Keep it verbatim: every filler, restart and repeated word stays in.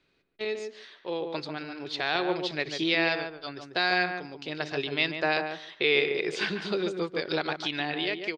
o consumen mucha agua, mucha energía, dónde están, como quién las alimenta, eh, son todos estos, la maquinaria que